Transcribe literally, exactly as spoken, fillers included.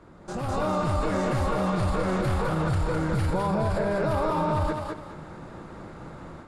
ماه